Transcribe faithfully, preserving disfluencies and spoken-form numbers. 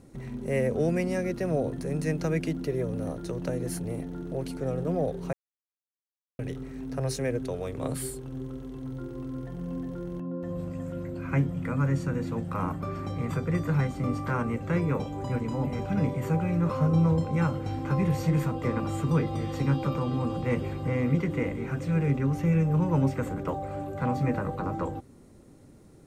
えー、多めにあげても全然食べきってるような状態ですね。大きくなるのもかなり楽しめると思います。はい、いかがでしたでしょうか。えー、昨日配信した熱帯魚よりも、えー、かなり餌食いの反応や食べる仕草っていうのがすごい違ったと思うので、えー、見てて爬虫類両生類の方がもしかすると楽しめたのかなと